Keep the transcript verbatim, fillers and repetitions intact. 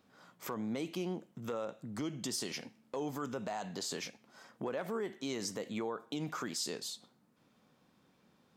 from making the good decision over the bad decision. Whatever it is that your increase is,